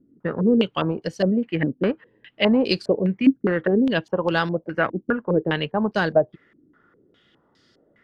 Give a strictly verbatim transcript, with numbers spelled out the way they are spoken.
में उन्होंने कौमी असम्बली के हल्के एन ए एक सौ उनतीस के रिटर्निंग अफसर गुलाम मुर्तजा उपल को हटाने का मुतालबा किया।